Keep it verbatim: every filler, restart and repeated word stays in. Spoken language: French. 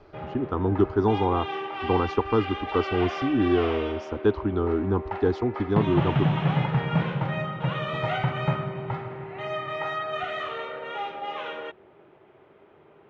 C'est un manque de présence dans la, dans la surface de toute façon aussi, et euh, ça peut être une, une implication qui vient d'un peu plus.